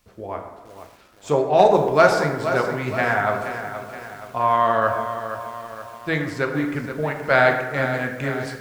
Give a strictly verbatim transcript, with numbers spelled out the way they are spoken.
What? So all the blessings that we have are things that we can point back, and it gives